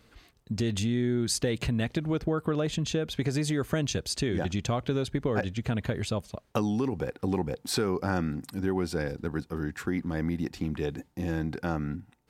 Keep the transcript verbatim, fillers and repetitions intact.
Did you stay connected with work relationships? Because these are your friendships too. Yeah. Did you talk to those people, or I, did you kind of cut yourself off? A little bit, a little bit. So um, there was a there was a retreat my immediate team did, and um,